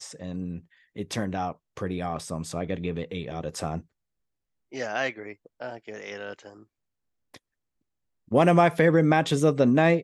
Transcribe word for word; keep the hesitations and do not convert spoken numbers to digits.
and it turned out pretty awesome. So I got to give it eight out of ten. Yeah, I agree. I give it eight out of ten. One of my favorite matches of the night